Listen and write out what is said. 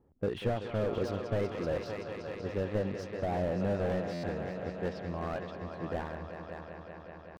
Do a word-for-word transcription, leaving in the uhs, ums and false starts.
But Joffre was a fatalist, was evinced by another incident of this march in Sudan.